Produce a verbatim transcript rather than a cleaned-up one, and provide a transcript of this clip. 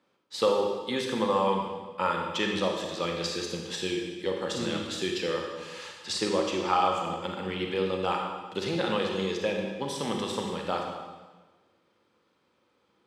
So you come along, and Jim's obviously designed a system to suit your personnel, mm-hmm. to suit your, to suit what you have, and, and, and really build on that. But the thing that annoys me is then once someone does something like that,